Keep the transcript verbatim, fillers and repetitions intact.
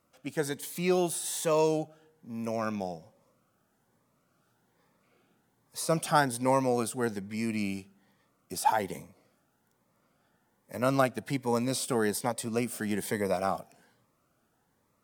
because it feels so normal. Sometimes normal is where the beauty is hiding. And unlike the people in this story, it's not too late for you to figure that out.